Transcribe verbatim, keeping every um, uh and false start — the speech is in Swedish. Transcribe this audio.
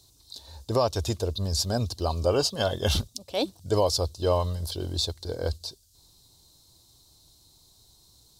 Det var att jag tittade på min cementblandare som jag äger. Okay. Det var så att jag och min fru vi köpte ett